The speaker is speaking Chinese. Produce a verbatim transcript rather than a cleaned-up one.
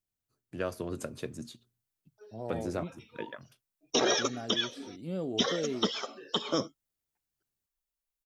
比较说是展现自己，哦、本质上是不一样的。原来如此，因为我对